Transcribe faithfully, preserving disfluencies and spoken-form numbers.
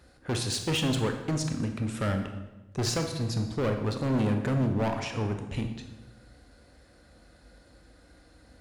Her suspicions were instantly confirmed. The substance employed was only a gummy wash over the paint.